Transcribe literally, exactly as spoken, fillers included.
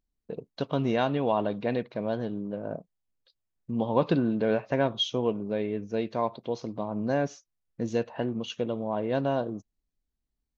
التقني يعني، وعلى الجانب كمان ال- المهارات اللي بتحتاجها في الشغل، زي ازاي تعرف تتواصل مع الناس، ازاي تحل مشكلة معينة،